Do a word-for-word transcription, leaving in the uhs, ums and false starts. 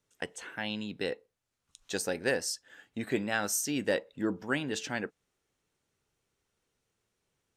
a tiny bit, just like this, you can now see that your brain is trying to